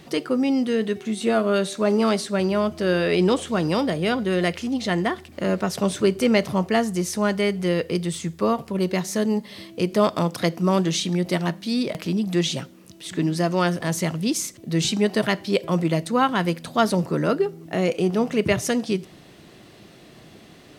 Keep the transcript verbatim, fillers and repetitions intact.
C'est commune de, de plusieurs soignants et soignantes, euh, et non soignants d'ailleurs, de la clinique Jeanne d'Arc, euh, parce qu'on souhaitait mettre en place des soins d'aide et de support pour les personnes étant en traitement de chimiothérapie à la clinique de Gien, puisque nous avons un, un service de chimiothérapie ambulatoire avec trois oncologues, euh, et donc les personnes qui étaient